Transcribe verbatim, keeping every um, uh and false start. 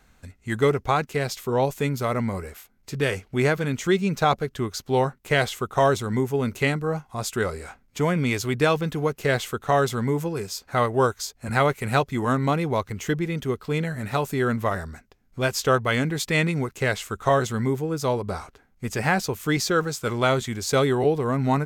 Your go-to podcast for all things automotive. Today, we have an intriguing topic to explore: Cash for Cars removal in Canberra, Australia. Join me as we delve into what Cash for Cars removal is, how it works, and how it can help you earn money while contributing to a cleaner and healthier environment. Let's start by understanding what Cash for Cars removal is all about. It's a hassle-free service that allows you to sell your old or unwanted